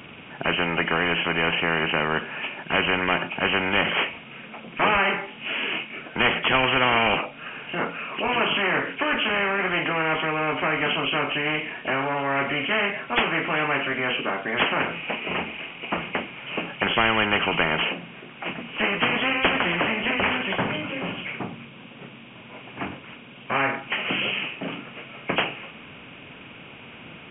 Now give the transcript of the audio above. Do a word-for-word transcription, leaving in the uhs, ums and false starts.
As in the greatest video series ever. As in my, as in Nick. Hi! Nick tells it all. Yeah. Well, let's see here. For today, we're going to be going out for a little fun, get some stuff to eat, and while we're at B K, I'm going to be playing on my three D S with Ocarina of Time. And finally, Nick will dance. Bye.